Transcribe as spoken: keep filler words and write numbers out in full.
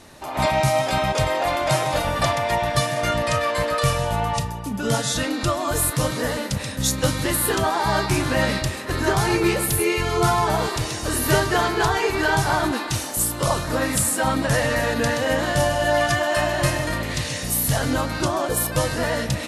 Blažen Gospode, što te slavime, daj mi sila za da najdam spokoj za mene. Samo Gospode,